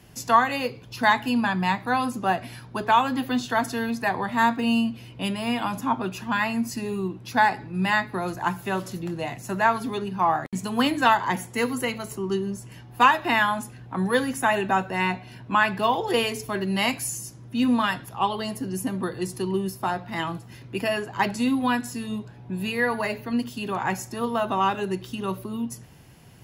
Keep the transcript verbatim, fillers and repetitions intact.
Started tracking my macros, but with all the different stressors that were happening, and then on top of trying to track macros, I failed to do that. So that was really hard. The wins are I still was able to lose five pounds. I'm really excited about that. My goal is for the next few months, all the way into December, is to lose five pounds because I do want to veer away from the keto. I still love a lot of the keto foods.